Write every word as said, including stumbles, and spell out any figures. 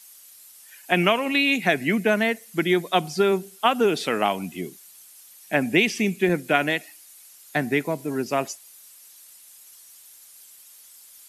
And not only have you done it, but you've observed others around you. And they seem to have done it, and they got the results.